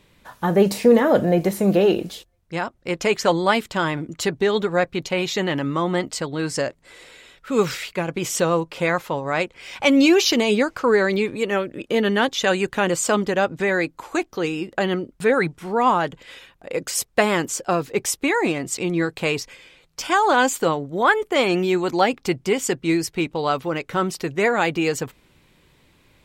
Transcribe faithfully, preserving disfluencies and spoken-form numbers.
uh, they tune out and they disengage. Yeah, it takes a lifetime to build a reputation and a moment to lose it. Whew, you got to be so careful, right? And you, Shanae, your career, and you, you know, in a nutshell, you kind of summed it up very quickly and a very broad expanse of experience in your case. Tell us the one thing you would like to disabuse people of when it comes to their ideas of